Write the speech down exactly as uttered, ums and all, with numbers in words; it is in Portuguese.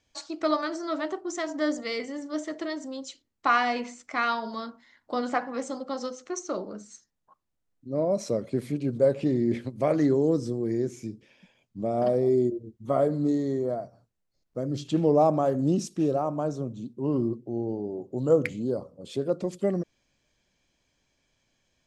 Acho que pelo menos noventa por cento das vezes você transmite paz, calma, quando está conversando com as outras pessoas. Nossa, que feedback valioso esse. Vai, vai me, vai me estimular mais, me inspirar mais um dia, o, o, o meu dia. Chega, eu tô ficando